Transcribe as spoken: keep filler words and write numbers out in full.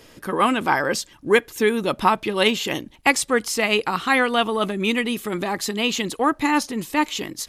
coronavirus ripped through the population. Experts say a higher level of immunity from vaccinations or past infections